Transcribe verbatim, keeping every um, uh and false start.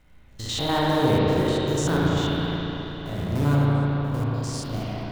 Shadow is the sunshine, and love will despair.